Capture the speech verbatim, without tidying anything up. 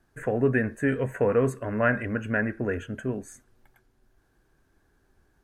folded into of photos online image manipulation tools.